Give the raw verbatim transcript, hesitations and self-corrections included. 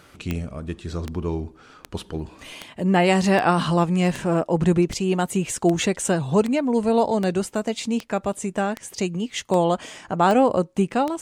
a děti zase budou pospolu. Na jaře a hlavně v období přijímacích zkoušek se hodně mluvilo o nedostatečných kapacitách středních škol. A Báro, týkala